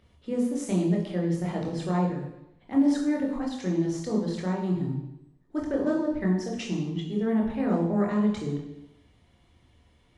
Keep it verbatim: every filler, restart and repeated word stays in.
He is the same that carries the headless rider, and this weird equestrian is still bestriding him, with but little appearance of change either in apparel or attitude.